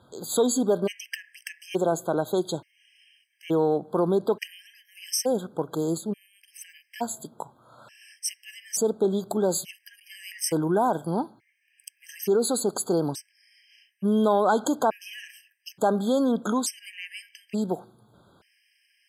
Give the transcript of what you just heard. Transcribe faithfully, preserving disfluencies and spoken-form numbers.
Soy cibernética hasta la fecha, pero prometo que no lo voy a hacer porque es un fantástico. Hacer películas celular, ¿no? Pero esos extremos. No, hay que cambiar. También incluso vivo.